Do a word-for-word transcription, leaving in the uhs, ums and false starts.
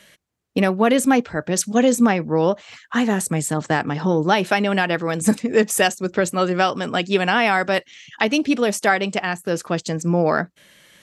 You know, what is my purpose? What is my role? I've asked myself that my whole life. I know not everyone's obsessed with personal development like you and I are, but I think people are starting to ask those questions more.